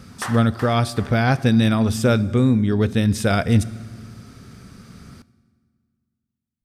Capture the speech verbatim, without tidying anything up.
run across the path, and then all of a sudden, boom, you're within, in